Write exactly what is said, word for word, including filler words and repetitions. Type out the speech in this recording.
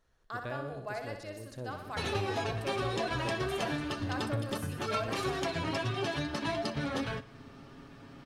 आता मोबाईलाचेर सुद्दां फाटलो